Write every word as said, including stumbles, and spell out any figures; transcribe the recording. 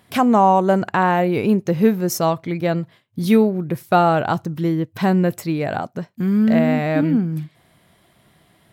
kanalen är ju inte huvudsakligen gjord för att bli penetrerad. Mm. Eh, mm.